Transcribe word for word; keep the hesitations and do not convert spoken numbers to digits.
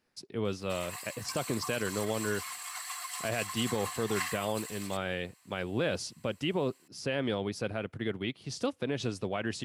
it was uh, it stuck in Statter. No wonder I had Deebo further down in my my list. But Deebo Samuel, we said, had a pretty good week. He still finished as the wide receiver